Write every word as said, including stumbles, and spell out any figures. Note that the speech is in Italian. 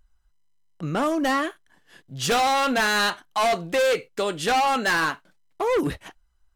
Mona? Jonah! Ho detto Jonah! Oh,